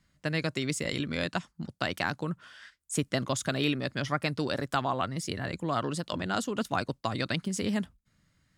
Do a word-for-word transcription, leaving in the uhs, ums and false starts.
negatiivisia ilmiöitä, mutta ikään kuin sitten, koska ne ilmiöt myös rakentuu eri tavalla, niin siinä niin kuin laadulliset ominaisuudet vaikuttaa jotenkin siihen